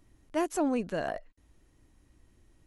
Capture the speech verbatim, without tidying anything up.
That's only the